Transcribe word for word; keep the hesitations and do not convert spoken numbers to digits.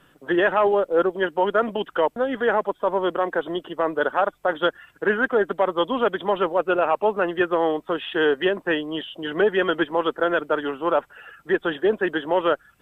Wyjechał również Bogdan Budko, no i wyjechał podstawowy bramkarz Miki van der Hart, także ryzyko jest bardzo duże. Być może władze Lecha Poznań wiedzą coś więcej niż, niż my wiemy, być może trener Dariusz Żuraw wie coś więcej, być może